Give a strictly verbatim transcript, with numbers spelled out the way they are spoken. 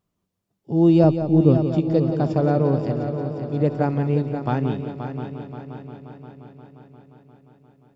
Oyakodon chicken casalaro and Mediterranean pani.